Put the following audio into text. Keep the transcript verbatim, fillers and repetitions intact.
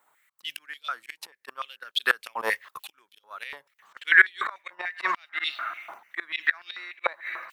ပြည်သူတွေကရွေးချယ်တင်မြှောက်လိုက်တာဖြစ်တဲ့အကြောင်းလဲအခုလိုပြောပါတယ်။အထွေထွေရွေးကောက်ပွဲများကျင်းပပြီးပြည်ပြင်ပြောင်းလဲအတွက်